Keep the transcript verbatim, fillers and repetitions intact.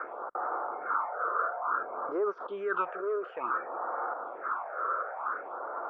Девушки едут в Мюнхен.